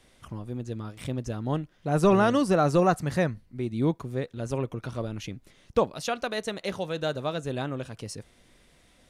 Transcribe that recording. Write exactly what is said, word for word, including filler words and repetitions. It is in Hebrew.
אנחנו אוהבים את זה, מעריכים את זה המון. לעזור לנו זה לעזור לעצמכם. בדיוק, ולעזור לכל כך הרבה אנשים. טוב, אז שאלת בעצם איך עובד הדבר הזה, לאן הולך הכסף.